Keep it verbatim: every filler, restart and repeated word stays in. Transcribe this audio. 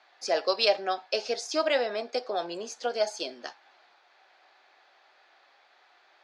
al gobierno, ejerció brevemente como ministro de Hacienda.